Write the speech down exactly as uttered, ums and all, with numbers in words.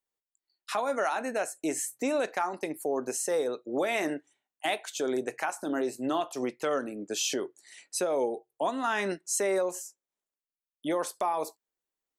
However, Adidas is still accounting for the sale when actually the customer is not returning the shoe. So online sales, your spouse